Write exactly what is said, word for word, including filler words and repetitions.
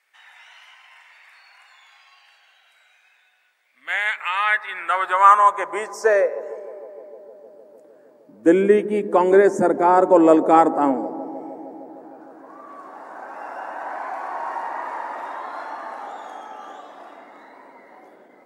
मैं आज इन नौजवानों के बीच से दिल्ली की कांग्रेस सरकार को ललकारता हूं।